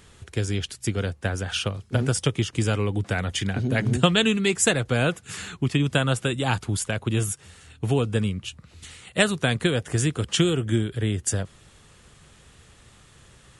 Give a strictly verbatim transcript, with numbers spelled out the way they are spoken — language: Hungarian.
kezést cigarettázással. Tehát ezt csak is kizárólag utána csinálták. De a menün még szerepelt, úgyhogy utána azt egy áthúzták, hogy ez volt, de nincs. Ezután következik a csörgő réce.